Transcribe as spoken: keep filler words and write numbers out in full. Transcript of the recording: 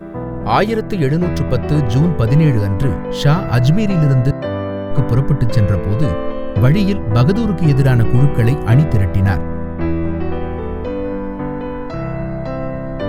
ஆயிரத்து எழுநூற்று பத்து ஜூன் பதினேழு அன்று ஷா அஜ்மீரிலிருந்து புறப்பட்டுச் சென்றபோது வழியில் பகதூருக்கு எதிரான குழுக்களை அணி திரட்டினார்.